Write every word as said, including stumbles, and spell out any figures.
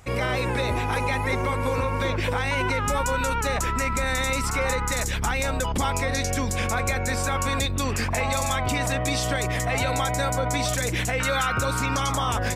I bet I got they bump on no thing. I ain't get bump on no thing. Nigga, I ain't scared of that. I am the pocket of truth. I got this up in it loose. Hey yo, my kids will be straight. Hey yo, my number be straight. Hey yo, I go see my mom.